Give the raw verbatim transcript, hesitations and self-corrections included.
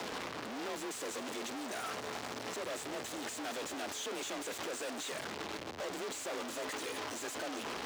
Nowy sezon Wiedźmina. Teraz Netflix nawet na trzy miesiące w prezencie. Odwiedź salon Wekty, zeskanuj